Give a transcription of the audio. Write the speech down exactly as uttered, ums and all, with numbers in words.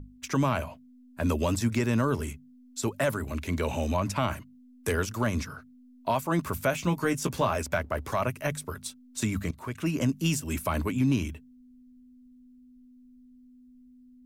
extra mile, and the ones who get in early so everyone can go home on time. There's Grainger, offering professional-grade supplies backed by product experts so you can quickly and easily find what you need.